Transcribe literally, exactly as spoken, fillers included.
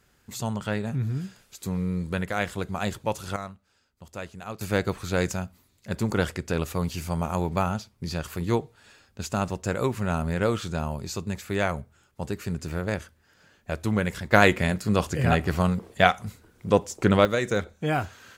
omstandigheden. Mm-hmm. Dus toen ben ik eigenlijk mijn eigen pad gegaan. Nog een tijdje in de autoverkoop gezeten. En toen kreeg ik het telefoontje van mijn oude baas. Die zegt van, joh, er staat wat ter overname in Roosendaal. Is dat niks voor jou? Want ik vind het te ver weg. Ja, toen ben ik gaan kijken. En toen dacht ik ja. in één keer van, ja, dat kunnen wij beter. Ja.